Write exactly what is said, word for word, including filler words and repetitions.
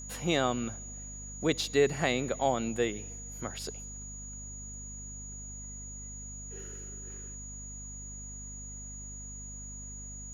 him which did hang on thee. Mercy.